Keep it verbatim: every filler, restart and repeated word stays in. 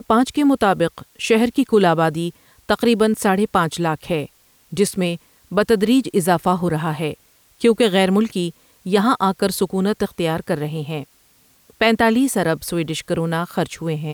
پانچ کے مطابق شہر کی کل آبادی تقریباً ساڑھے پانچ لاکھ ہے جس میں بتدریج اضافہ ہو رہا ہے کیونکہ غیر ملکی یہاں آ کر سکونت اختیار کر رہے ہیں پینتالیس ارب سویڈش کرونا خرچ ہوئے ہیں۔